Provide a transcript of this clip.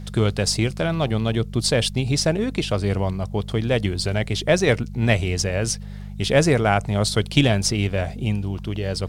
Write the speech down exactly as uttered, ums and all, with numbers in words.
költesz hirtelen, nagyon nagyot tudsz esni, hiszen ők is azért vannak ott, hogy legyőzzenek, és ezért nehéz ez, és ezért látni azt, hogy kilenc éve indult ugye ez a